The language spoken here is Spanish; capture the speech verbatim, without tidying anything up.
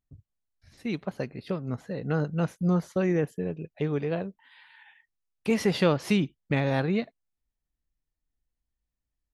Sí, pasa que yo no sé, no, no, no soy de hacer algo ilegal. ¿Qué sé yo? Sí, me agarré.